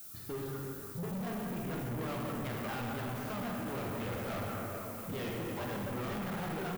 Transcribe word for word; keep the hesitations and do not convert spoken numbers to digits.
dengan tiga buah pernyataan yang sangat luar biasa, yaitu pada bulan adalah